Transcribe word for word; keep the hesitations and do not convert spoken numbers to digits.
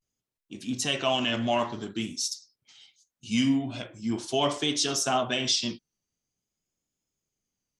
if you take on that mark of the beast, you, you forfeit your salvation.